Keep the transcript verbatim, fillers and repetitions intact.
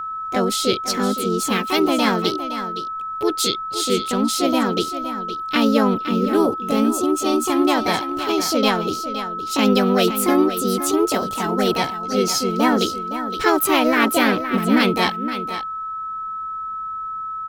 都是超级下饭的料理，不只是中式料理，爱用鱼露跟新鲜香料的泰式料理，善用味噌及清酒调味的日式料理，泡菜辣酱满满的。